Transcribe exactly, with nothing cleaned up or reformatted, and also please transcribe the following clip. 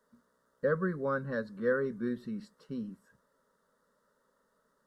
Everyone has Gary Busey's teeth.